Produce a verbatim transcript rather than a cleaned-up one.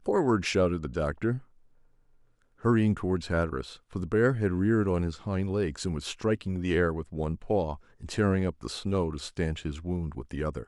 "Forward!" shouted the doctor, hurrying towards Hatteras, for the bear had reared on his hind legs and was striking the air with one paw and tearing up the snow to stanch his wound with the other.